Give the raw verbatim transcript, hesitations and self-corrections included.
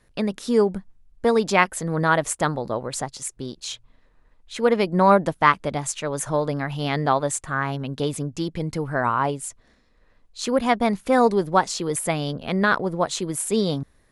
In the cube, Billy Jackson would not have stumbled over such a speech. She would have ignored the fact that Esther was holding her hand all this time and gazing deep into her eyes. She would have been filled with what she was saying and not with what she was seeing.